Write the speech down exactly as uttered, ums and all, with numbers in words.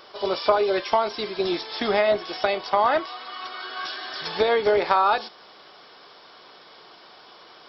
On the side, you've got to try and see if you can use two hands at the same time. Very, very hard.